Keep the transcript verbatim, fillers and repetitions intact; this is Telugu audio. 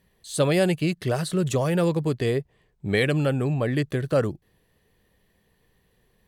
సమయానికి క్లాసులో జాయిన్ అవ్వకపోతే మేడమ్ నన్ను మళ్ళీ తిడతారు.